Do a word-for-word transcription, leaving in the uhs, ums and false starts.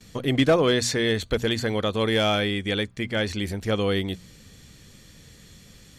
Invitado es especialista en oratoria y dialéctica, es licenciado en